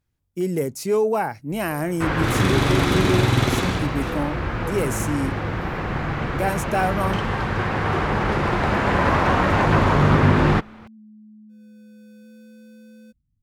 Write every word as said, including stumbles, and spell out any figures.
Ilẹ̀ tí ó wà ní àárín ibi tí ó dúró sí ibì kan díẹ̀ sí Gangsterton.